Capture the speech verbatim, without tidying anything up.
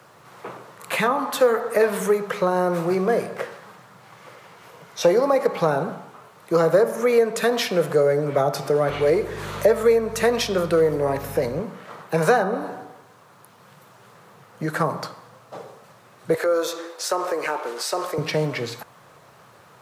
counter every plan we make. So you'll make a plan, you'll have every intention of going about it the right way, every intention of doing the right thing, and then you can't. Because something happens, something changes.